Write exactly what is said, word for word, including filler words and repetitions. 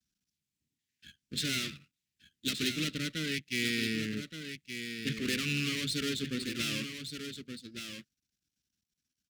O sea, la película trata de que, trata de que descubrieron un nuevo cero de super soldado. Un nuevo cero de super soldado.